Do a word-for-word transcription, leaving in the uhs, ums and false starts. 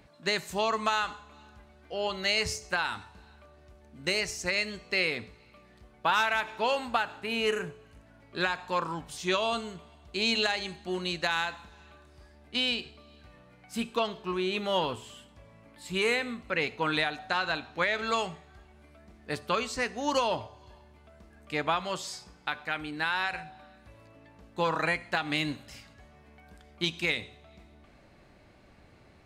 de forma honesta, decente, para combatir la corrupción y la impunidad. Y si concluimos siempre con lealtad al pueblo, estoy seguro que vamos a caminar correctamente y que